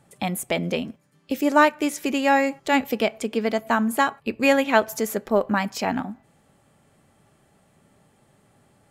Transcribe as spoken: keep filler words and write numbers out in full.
and spending. If you like this video, don't forget to give it a thumbs up. It really helps to support my channel.